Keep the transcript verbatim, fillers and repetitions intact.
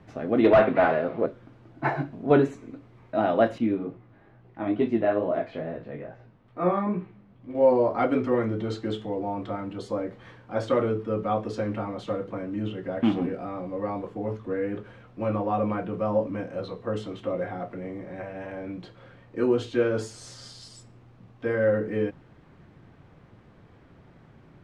It's like, what do you like about it? What, what is, uh, lets you, I mean, gives you that little extra edge, I guess? Um, well, I've been throwing the discus for a long time, just like, I started the, about the same time I started playing music, actually, mm-hmm. um, around the fourth grade, when a lot of my development as a person started happening, and it was just, there is